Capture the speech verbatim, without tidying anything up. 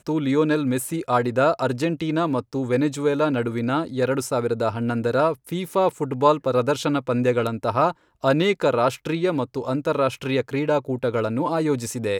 ಮತ್ತು Lionel Messi ಆಡಿದ Argentina ಮತ್ತು ವೆನೆಜು಼ವೆಲಾ ನಡುವಿನ ಎರಡು ಸಾವಿರದ ಹನ್ನೊಂದರ ಫಿಫಾ ಫುಟ್ಬಾಲ್ ಪ್ರದರ್ಶನ ಪಂದ್ಯಗಳಂತಹ ಅನೇಕ ರಾಷ್ಟ್ರೀಯ ಮತ್ತು ಅಂತಾರಾಷ್ಟ್ರೀಯ ಕ್ರೀಡಾಕೂಟಗಳನ್ನು ಆಯೋಜಿಸಿದೆ.